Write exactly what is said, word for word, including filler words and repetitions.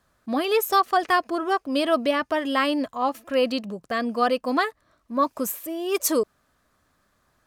मैले सफलतापूर्वक मेरो व्यापार लाइन अफ क्रेडिट भुक्तान गरेकोमा म खुसी छु।